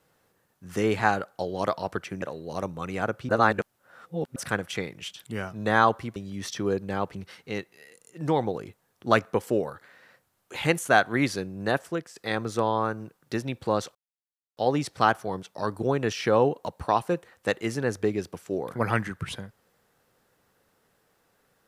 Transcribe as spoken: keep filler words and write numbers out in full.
they had a lot of opportunity, a lot of money out of people. Then I know, well, it's kind of changed. Yeah. Now people are used to it. Now people, it, normally, like before. Hence that reason, Netflix, Amazon, Disney Plus, all these platforms are going to show a profit that isn't as big as before. one hundred percent.